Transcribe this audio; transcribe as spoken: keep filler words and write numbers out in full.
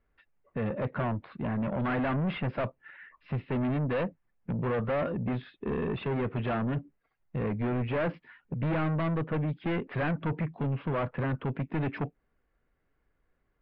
e, account yani onaylanmış hesap sisteminin de burada bir e, şey yapacağını e, göreceğiz. Bir yandan da tabii ki Trend Topic konusu var. Trend Topic'te de çok